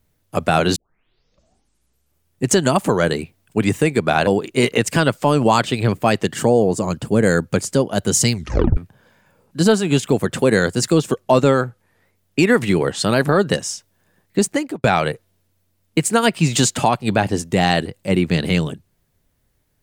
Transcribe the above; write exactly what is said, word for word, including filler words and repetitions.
about his. It's enough already when you think about it. it. It's kind of fun watching him fight the trolls on Twitter, but still at the same time, this doesn't just go for Twitter. This goes for other interviewers, and I've heard this. Because think about it. It's not like he's just talking about his dad, Eddie Van Halen.